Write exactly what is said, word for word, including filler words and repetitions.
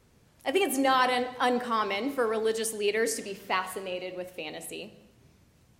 I think it's not an uncommon for religious leaders to be fascinated with fantasy.